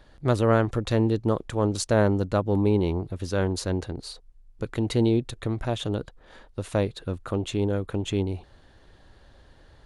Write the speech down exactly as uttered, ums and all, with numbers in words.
Mazarin pretended not to understand the double meaning of his own sentence, but continued to compassionate the fate of Concino Concini.